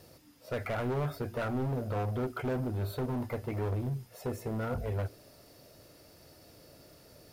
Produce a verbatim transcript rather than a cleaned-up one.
Sa carrière se termine dans deux clubs de seconde catégorie, Cesena et Lazio.